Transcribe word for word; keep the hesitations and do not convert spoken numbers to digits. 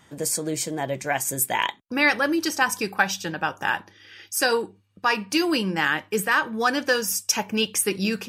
the solution that addresses that. Merritt, let me just ask you a question about that. So by doing that, is that one of those techniques that you